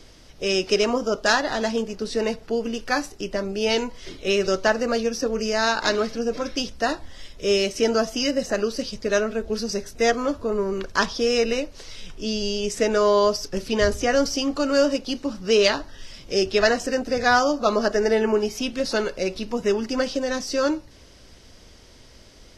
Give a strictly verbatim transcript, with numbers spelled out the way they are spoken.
Eh, queremos dotar a las instituciones públicas y también eh, dotar de mayor seguridad a nuestros deportistas. Eh, siendo así, desde Salud se gestionaron recursos externos con un A G L y se nos financiaron cinco nuevos equipos D E A eh, que van a ser entregados. Vamos a tener en el municipio, son equipos de última generación,